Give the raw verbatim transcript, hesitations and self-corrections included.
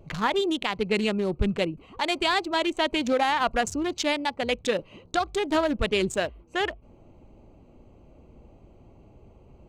ઘારીની category અમે open કરી અને ત્યાં જ મારી સાથે જોડાયા આપણા સુરત શહેરના collector doctor Dhaval Patel sir. Sir